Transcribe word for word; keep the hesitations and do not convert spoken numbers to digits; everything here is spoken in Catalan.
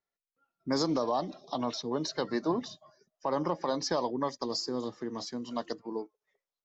Més endavant, en els següents capítols, farem referència a algunes de les seves afirmacions en aquest volum.